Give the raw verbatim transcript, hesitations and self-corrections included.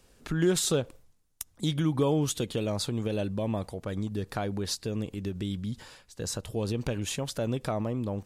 Plus euh, Igloo Ghost qui a lancé un nouvel album en compagnie de Kai Weston et de Baby. C'était sa troisième parution cette année quand même, donc